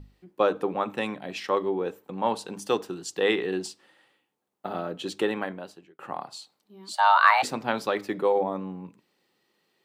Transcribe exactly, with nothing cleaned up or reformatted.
But the one thing I struggle with the most, and still to this day, is uh, just getting my message across. Yeah. So I sometimes like to go on